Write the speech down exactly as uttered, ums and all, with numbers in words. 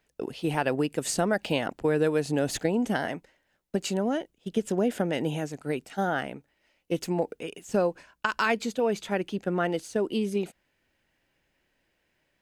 he had a week of summer camp where there was no screen time. But you know what? He gets away from it and he has a great time. It's more so I, I just always try to keep in mind it's so easy.